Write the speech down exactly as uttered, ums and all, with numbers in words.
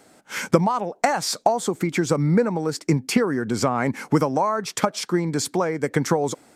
The Model S also features a minimalist interior design with a large touchscreen display that controls